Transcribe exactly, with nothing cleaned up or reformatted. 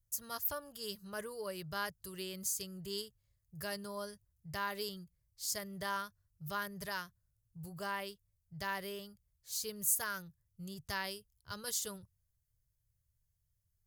ꯃꯐꯝꯒꯤ ꯃꯔꯨꯑꯣꯏꯕ ꯇꯨꯔꯦꯟꯁꯤꯡꯗꯤ ꯒꯅꯣꯜ, ꯗꯥꯔꯤꯡ, ꯁꯟꯗꯥ, ꯕꯥꯟꯗ꯭ꯔꯥ, ꯕꯨꯒꯥꯏ, ꯗꯥꯔꯦꯡ, ꯁꯤꯝꯁꯥꯡ, ꯅꯤꯇꯥꯏ ꯑꯃꯁꯨꯡ